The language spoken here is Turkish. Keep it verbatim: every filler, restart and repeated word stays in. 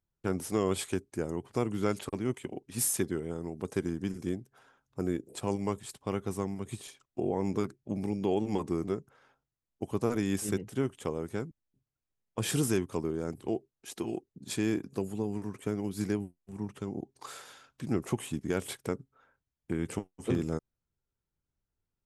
Kendisine aşık etti yani. O kadar güzel çalıyor ki o hissediyor yani o bataryayı bildiğin. Hani çalmak işte para kazanmak hiç o anda umurunda olmadığını o kadar iyi Hı hı. hissettiriyor ki çalarken. Aşırı zevk alıyor yani. O işte o şeye davula vururken, o zile vururken o bilmiyorum çok iyiydi gerçekten. Ee, çok eğlendim.